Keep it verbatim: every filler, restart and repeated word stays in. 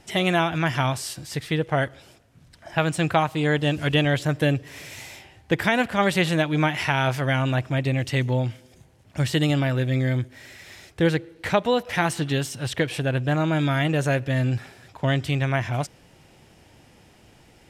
hanging out in my house, six feet apart, having some coffee or, din- or dinner or something, the kind of conversation that we might have around like my dinner table or sitting in my living room, there's a couple of passages of scripture that have been on my mind as I've been quarantined in my house.